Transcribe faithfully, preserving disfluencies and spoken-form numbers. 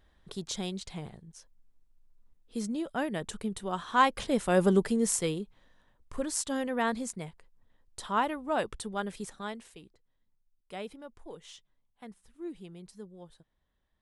He changed hands. His new owner took him to a high cliff overlooking the sea, put a stone around his neck, tied a rope to one of his hind feet, gave him a push, and threw him into the water.